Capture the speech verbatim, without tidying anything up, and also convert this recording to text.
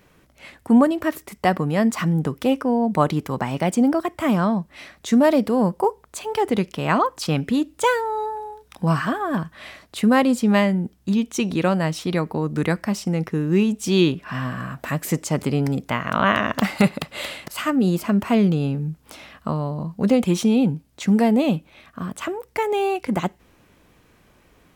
굿모닝 팝스 듣다 보면 잠도 깨고 머리도 맑아지는 것 같아요. 주말에도 꼭 챙겨드릴게요. 지엠피 짱! 와, 주말이지만 일찍 일어나시려고 노력하시는 그 의지, 아, 박수 쳐드립니다. 와. 삼이삼팔 님, 어, 오늘 대신 중간에 아, 잠깐의 그 낮